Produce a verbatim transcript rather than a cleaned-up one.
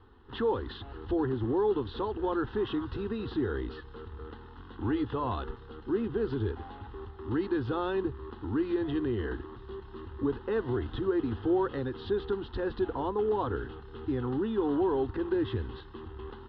Choice for his World of Saltwater Fishing T V series. Rethought, revisited, redesigned, re-engineered. With every two eighty-four and its systems tested on the water in real-world conditions.